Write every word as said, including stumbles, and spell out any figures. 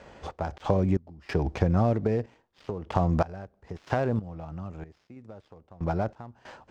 صحبت‌های گوشه و کنار به سلطان ولد پسر مولانا رسید و سلطان ولد هم